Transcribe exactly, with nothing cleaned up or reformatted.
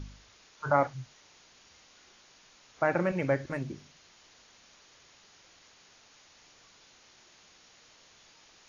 Spiderman नहीं, Batman की।